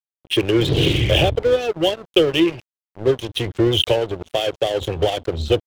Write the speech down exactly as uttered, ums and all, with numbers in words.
News. It happened around one thirty. Emergency crews called to the five thousand block of Zip